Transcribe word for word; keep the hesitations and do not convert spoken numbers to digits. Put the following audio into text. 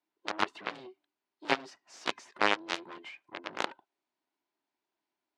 Number three, use sixth grade language. Remember that.